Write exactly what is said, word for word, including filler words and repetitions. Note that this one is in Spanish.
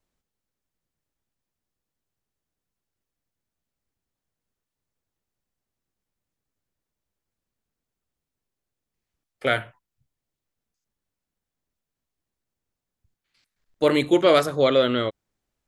Claro. Por mi culpa vas a jugarlo de nuevo.